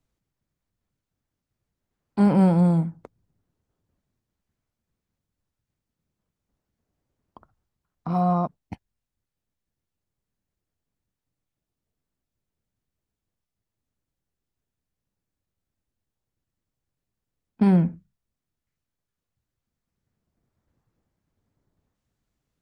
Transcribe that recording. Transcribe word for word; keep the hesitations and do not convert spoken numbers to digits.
응, 응, 응. 아, 응.